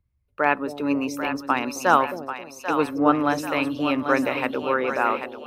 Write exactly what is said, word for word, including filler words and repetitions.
Brad was doing these things by himself, it was one less thing he and Brenda had to worry about.